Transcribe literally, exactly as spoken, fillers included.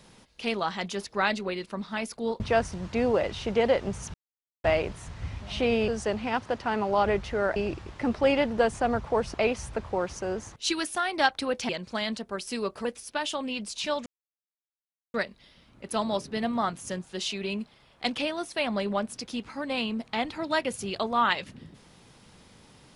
Kayla had just graduated from high school. Just do it. She did it in spades. She was in half the time allotted to her. She completed the summer course, aced the courses. She was signed up to attend and planned to pursue a career with special needs children. It's almost been a month since the shooting, and Kayla's family wants to keep her name and her legacy alive.